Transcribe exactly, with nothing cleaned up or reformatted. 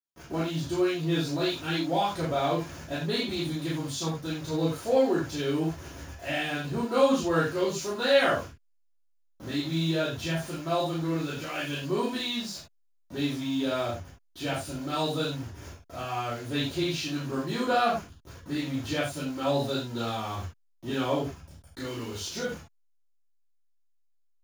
when he's doing his late night walkabout, and maybe even give him something to look forward to, and who knows where it goes from there. Maybe uh, Jeff and Melvin go to the drive-in movies. Maybe uh, Jeff and Melvin uh, vacation in Bermuda. Maybe Jeff and Melvin, uh, you know, go to a strip